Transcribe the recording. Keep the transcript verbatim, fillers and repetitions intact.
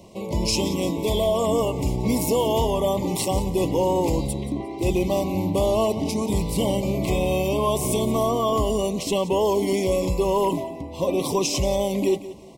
گوشه دلم میذارم خنده هات، دل من بد جوری تنگه واسه من شبای یلدا حال خوش رنگ